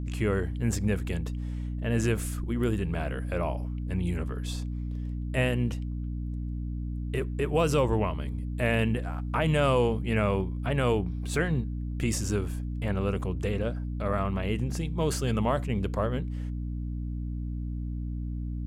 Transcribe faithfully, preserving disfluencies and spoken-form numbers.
secure, insignificant, and as if we really didn't matter at all in the universe. And it it was overwhelming. And I know, you know, I know certain pieces of analytical data around my agency, mostly in the marketing department,